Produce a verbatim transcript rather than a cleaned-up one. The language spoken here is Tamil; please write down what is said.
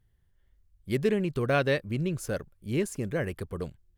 எதிர் அணி தொடாத வின்னிங் சர்வ் ஏஸ் என்று அழைக்கப்படும்.